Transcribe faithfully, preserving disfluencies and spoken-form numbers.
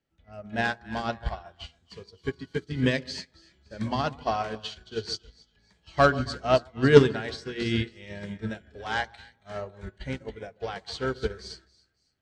uh, matte Mod Podge. So it's a fifty fifty mix. That Mod Podge just hardens up really nicely, and then that black, uh, when we paint over that black surface,